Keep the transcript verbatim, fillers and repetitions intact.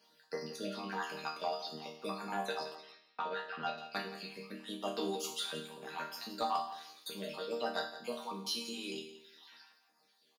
ตรงที่ห้องน้ำนะครับเพราะเรื่องข้างนอกจะเอาไว้สำหรับมันเป็นที่ประตูฉุกเฉินอยู่นะครับซึ่งก็ส่วนใหญ่เขาเรียกว่าแบบคนที่